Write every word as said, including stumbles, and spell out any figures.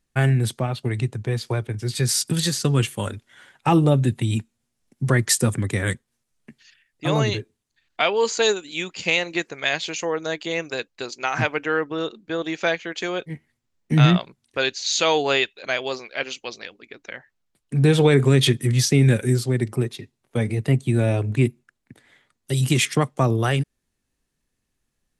finding the spots where to get the best weapons. It's just it was just so much fun. I loved it, the break stuff mechanic. The I loved only it. I will say that you can get the Master Sword in that game that does not have a durability factor to it. Mm-hmm. Um, but it's so late and I wasn't I just wasn't able to get there. There's a way to glitch it. If you've seen that, there's a way to glitch it. Like I think you um get like, you get struck by lightning